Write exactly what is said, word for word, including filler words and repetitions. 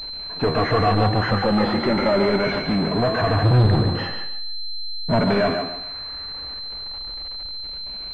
jota sodan lopussa komesi kenraali eversti Lothar Hrubovic. Mardea.